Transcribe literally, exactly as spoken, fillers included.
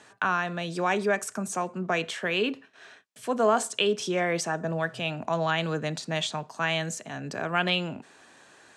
I'm a U I U X consultant by trade. For the last eight years, I've been working online with international clients and uh, running